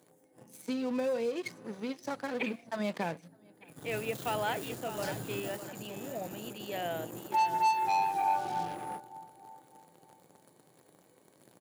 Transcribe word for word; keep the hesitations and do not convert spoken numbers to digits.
se o meu ex vive socando gripe na minha casa? Eu ia falar isso agora, porque eu acho que nenhum homem iria... iria...